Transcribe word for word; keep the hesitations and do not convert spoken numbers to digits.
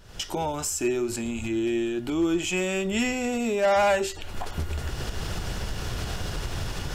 com seus enredos geniais.